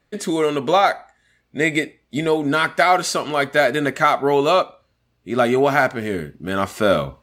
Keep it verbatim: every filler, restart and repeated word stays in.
into it on the block, nigga get, you know, knocked out or something like that. Then the cop roll up. He like, yo, what happened here? Man, I fell.